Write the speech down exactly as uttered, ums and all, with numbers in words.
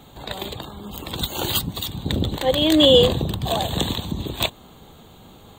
What do you need? What?